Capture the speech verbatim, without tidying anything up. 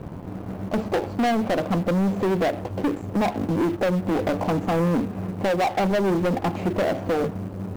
A spokesman for the company said that tickets not returned to a consignee for whatever reason are treated as sold.